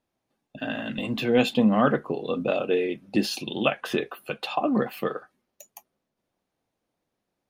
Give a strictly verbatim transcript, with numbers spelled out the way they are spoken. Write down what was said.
An interesting article about a dyslexic photographer.